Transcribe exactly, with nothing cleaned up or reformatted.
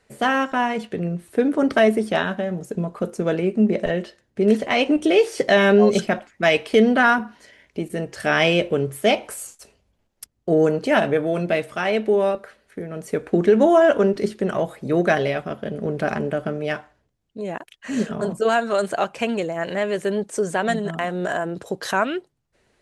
Sarah, ich bin fünfunddreißig Jahre, muss immer kurz überlegen, wie alt bin ich eigentlich? Ähm, Aus. ich habe zwei Kinder, die sind drei und sechs. Und ja, wir wohnen bei Freiburg, fühlen uns hier pudelwohl und ich bin auch Yogalehrerin unter anderem, ja. Ja, und Genau, so haben wir uns auch kennengelernt, ne? Wir sind zusammen in genau. einem ähm, Programm.